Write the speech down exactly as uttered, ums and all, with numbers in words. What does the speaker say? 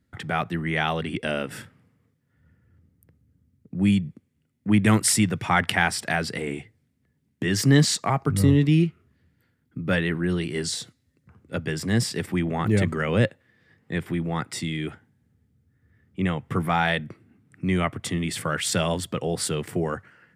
about the reality of we we don't see the podcast as a business opportunity, no. but it really is a business if we want yeah. to grow it, if we want to, you know, provide new opportunities for ourselves, but also for